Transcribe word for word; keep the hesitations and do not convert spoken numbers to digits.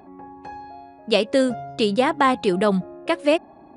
Giải tư, trị giá ba triệu đồng, cắt vé.